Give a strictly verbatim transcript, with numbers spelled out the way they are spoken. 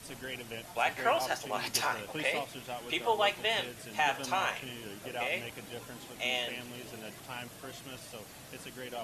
It's a great event. Black Curls has a lot of time, okay? People like them have time, okay? And, and a time Christmas, so it's a great opportunity.